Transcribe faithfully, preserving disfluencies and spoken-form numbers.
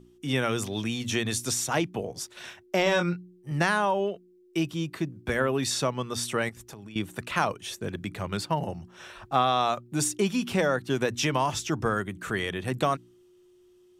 you know, his legion, his disciples. And now Iggy could barely summon the strength to leave the couch that had become his home. Uh, this Iggy character that Jim Osterberg had created had gone